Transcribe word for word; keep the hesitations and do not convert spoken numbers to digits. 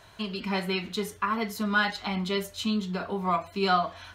because they've just added so much and just changed the overall feel